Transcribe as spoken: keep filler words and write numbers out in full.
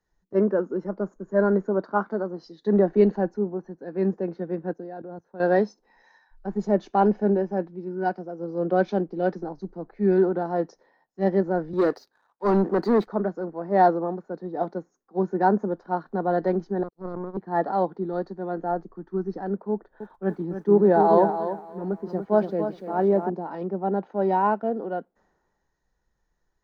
denke, also ich habe das bisher noch nicht so betrachtet. Also ich stimme dir auf jeden Fall zu, wo du es jetzt erwähnst, denke ich auf jeden Fall so, ja, du hast voll recht. Was ich halt spannend finde, ist halt, wie du gesagt hast, also so in Deutschland, die Leute sind auch super kühl oder halt sehr reserviert. Und natürlich kommt das irgendwo her. Also man muss natürlich auch das große Ganze betrachten, aber da denke ich mir in Amerika halt auch, die Leute, wenn man da die Kultur sich anguckt oder die Historie auch, man muss sich ja vorstellen, die Spanier sind da eingewandert vor Jahren oder